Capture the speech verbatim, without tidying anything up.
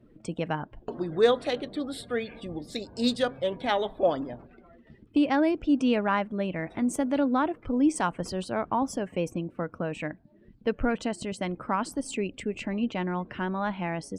to give up. We will take it to the streets. You will see Egypt in California. The L A P D arrived later and said that a lot of police officers are also facing foreclosure. The protesters then crossed the street to Attorney General Kamala Harris's